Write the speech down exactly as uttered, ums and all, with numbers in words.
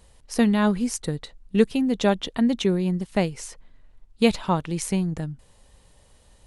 So now he stood, looking the judge and the jury in the face, yet hardly seeing them.